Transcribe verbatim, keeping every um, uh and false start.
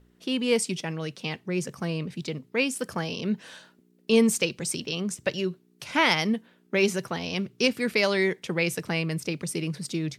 habeas, you generally can't raise a claim if you didn't raise the claim in state proceedings, but you can raise the claim if your failure to raise the claim in state proceedings was due to